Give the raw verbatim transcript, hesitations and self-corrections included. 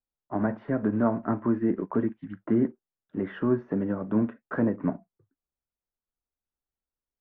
En matière de normes imposées aux collectivités, les choses s'améliorent donc très nettement.